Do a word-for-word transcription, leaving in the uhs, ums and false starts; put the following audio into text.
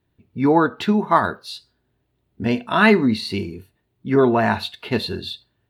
your two hearts. May I receive your last kisses